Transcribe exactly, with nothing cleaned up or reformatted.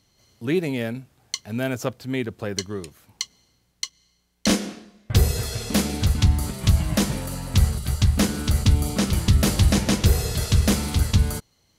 leading in, and then it's up to me to play the groove.